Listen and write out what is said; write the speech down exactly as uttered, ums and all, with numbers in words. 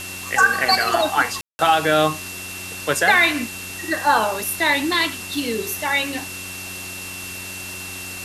and, and uh, on Chicago. What's that? Starring, oh, starring Maggie Q, starring